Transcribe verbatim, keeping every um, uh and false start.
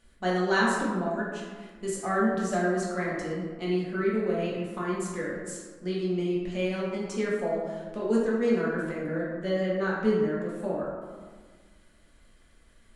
By the last of March, this ardent desire was granted, and he hurried away in fine spirits, leaving Minnie pale and tearful, but with a ring on her finger that had not been there before.